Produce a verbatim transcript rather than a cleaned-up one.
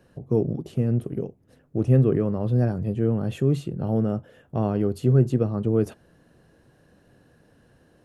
个五天左右，五天左右，然后剩下两天就用来休息。然后呢，啊、有机会基本上就会